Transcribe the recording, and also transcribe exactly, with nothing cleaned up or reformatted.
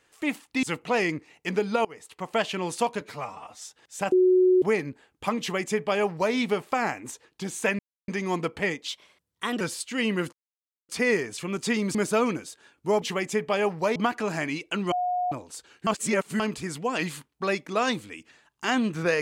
fifty of playing in the lowest professional soccer class. Saturday's win punctuated by a wave of fans descending on the pitch and a stream of tears from the team's owners, punctuated by a wave of McElhenney and Reynolds, who framed his wife, Blake Lively, and their